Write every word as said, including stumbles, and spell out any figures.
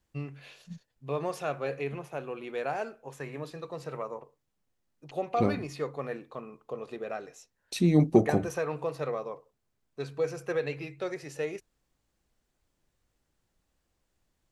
Mm, ¿Vamos a ve- irnos a lo liberal o seguimos siendo conservador? Juan Pablo Claro. inició con el, con, con los liberales, Sí, un porque poco. antes era un conservador. Después este Benedicto dieciséis